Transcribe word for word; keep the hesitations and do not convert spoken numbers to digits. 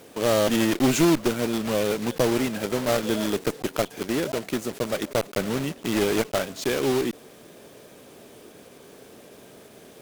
لوجود المطورين هذوما للتطبيقات هذه. دونك يلزم فما اطار قانوني يقع انشاؤه.